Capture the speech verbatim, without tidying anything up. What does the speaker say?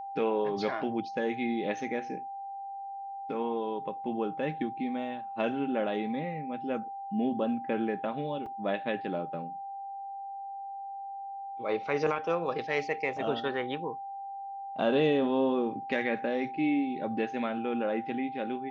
तो अच्छा। गप्पू पूछता है कि ऐसे कैसे। तो पप्पू बोलता है क्योंकि मैं हर लड़ाई में मतलब मुंह बंद कर लेता हूँ और वाईफाई चलाता हूँ। वाईफाई चलाते हो? वाईफाई से कैसे खुश हो हाँ। जाएगी वो? अरे वो क्या कहता है कि अब जैसे मान लो लड़ाई चली चालू हुई।